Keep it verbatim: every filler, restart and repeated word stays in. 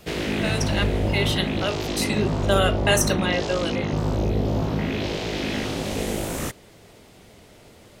Proposed application of to the best of my ability.